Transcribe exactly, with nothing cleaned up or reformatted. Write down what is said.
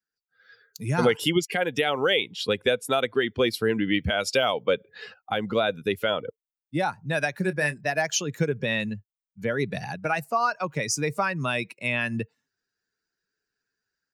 Yeah. And like he was kind of downrange. Like that's not a great place for him to be passed out, but I'm glad that they found him. Yeah, no, that could have been, that actually could have been very bad. But I thought, okay, so they find Mike and